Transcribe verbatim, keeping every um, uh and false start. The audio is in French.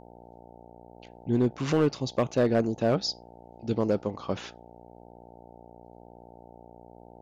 « Nous ne pouvons le transporter à Granite-house ? demanda Pencroff.